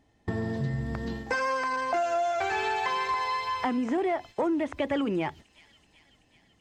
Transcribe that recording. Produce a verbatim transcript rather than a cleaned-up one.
Emissora Ondes Catalunya.